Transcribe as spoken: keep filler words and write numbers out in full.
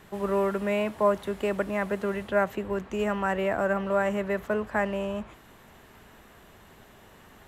Road में पहुंच चुके हैं, बट यहाँ पे थोड़ी ट्रैफिक होती है हमारे, और हम लोग आए हैं वेफल खाने।